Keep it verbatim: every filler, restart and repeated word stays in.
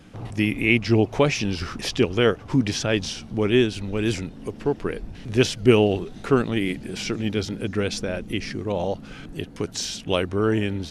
The age-old question is still there. Who decides what is and what isn't appropriate? This bill currently certainly doesn't address that issue at all. It puts librarians